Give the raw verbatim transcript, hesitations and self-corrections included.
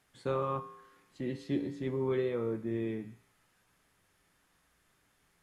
ça, si, si, si vous voulez euh, des,